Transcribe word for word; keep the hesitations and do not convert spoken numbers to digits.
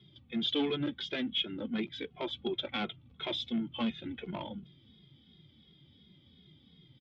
Install an extension that makes it possible to add custom Python commands.